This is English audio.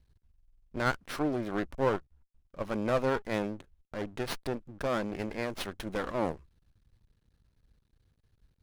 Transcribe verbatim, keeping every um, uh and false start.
not truly the report of another and a distant gun in answer to their own.